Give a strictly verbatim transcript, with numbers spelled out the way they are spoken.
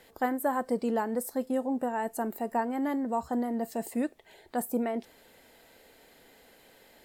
Bremse hatte die Landesregierung bereits am vergangenen Wochenende verfügt, dass die Menschen